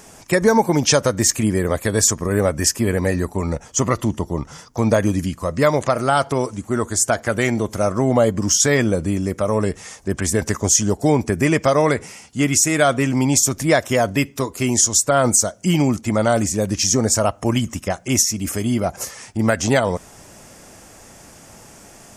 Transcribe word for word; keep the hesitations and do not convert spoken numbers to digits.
che abbiamo cominciato a descrivere, ma che adesso proveremo a descrivere meglio con, soprattutto con, con Dario Di Vico. Abbiamo parlato di quello che sta accadendo tra Roma e Bruxelles, delle parole del Presidente del Consiglio Conte, delle parole ieri sera del Ministro Tria, che ha detto che in sostanza, in ultima analisi, la decisione sarà politica e si riferiva, immaginiamo,